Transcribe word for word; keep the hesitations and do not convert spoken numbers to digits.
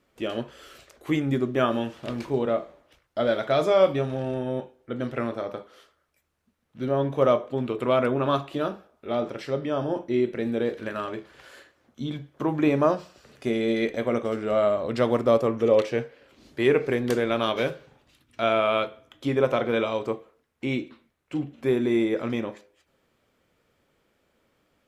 Quindi dobbiamo ancora... Vabbè, la casa abbiamo... l'abbiamo prenotata. Dobbiamo ancora appunto trovare una macchina, l'altra ce l'abbiamo, e prendere le navi. Il problema, che è quello che ho già, ho già guardato al veloce, per prendere la nave, uh, chiede la targa dell'auto. E tutte le... almeno...